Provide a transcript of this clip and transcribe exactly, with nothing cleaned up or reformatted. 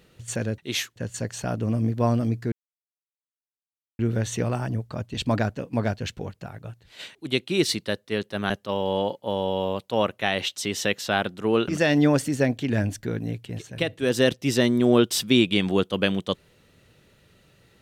szeretett szexádon, ami van, ami körülveszi a lányokat, és magát, magát a sportágat. Ugye készítettél te már a, a Tar ká es cé Szexárdról. tizennyolc-tizenkilenc környékén szerintem. kétezer-tizennyolc végén volt a bemutató.